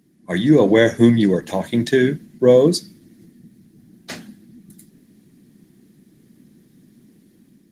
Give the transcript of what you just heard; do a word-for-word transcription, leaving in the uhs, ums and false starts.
Are you aware whom you are talking to, Rose?